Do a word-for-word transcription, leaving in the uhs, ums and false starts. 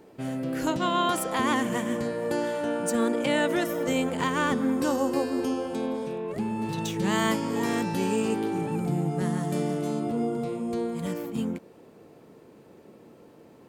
'Cause I've done everything I know to try and make you mine. And I think